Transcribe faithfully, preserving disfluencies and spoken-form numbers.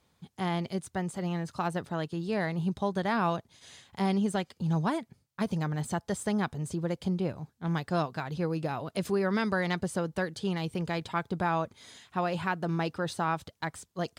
and it's been sitting in his closet for like a year, and he pulled it out and he's like, you know what? I think I'm going to set this thing up and see what it can do. I'm like, oh God, here we go. If we remember in episode thirteen, I think I talked about how I had the Microsoft X, like